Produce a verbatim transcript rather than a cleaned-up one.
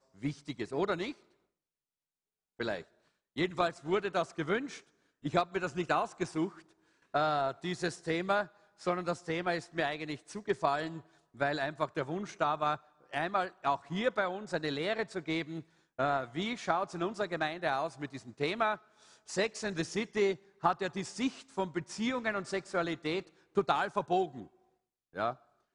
Wichtiges, oder nicht? Vielleicht. Jedenfalls wurde das gewünscht. Ich habe mir das nicht ausgesucht, äh, dieses Thema, sondern das Thema ist mir eigentlich zugefallen, weil einfach der Wunsch da war, einmal auch hier bei uns eine Lehre zu geben, äh, wie schaut es in unserer Gemeinde aus mit diesem Thema. Sex and the City hat ja die Sicht von Beziehungen und Sexualität total verbogen. Ja?